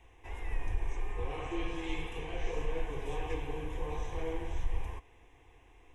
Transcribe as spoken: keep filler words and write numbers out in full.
The National Red with black and blue cross colors.